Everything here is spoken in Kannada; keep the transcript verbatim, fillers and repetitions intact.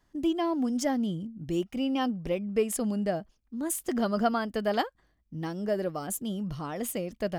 ದಿನಾ ಮುಂಜಾನಿ ಬೇಕರಿನ್ಯಾಗ್ ಬ್ರೆಡ್ ಬೇಯ್ಸಮುಂದ ಮಸ್ತ್ ಘಮಘಮಾ ಅಂತದಲಾ, ನಂಗ್ ಅದರ್ ವಾಸ್ನಿ ಭಾಳ ಸೇರ್ತದ.